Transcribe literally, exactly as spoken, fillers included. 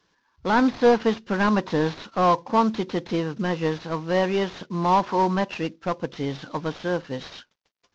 Land surface parameters are quantitative measures of various morphometric properties of a surface.